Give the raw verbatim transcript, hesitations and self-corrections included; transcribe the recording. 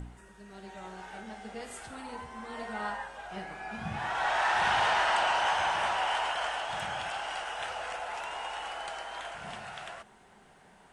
the Mardi Gras and have the best twentieth Mardi Gras ever.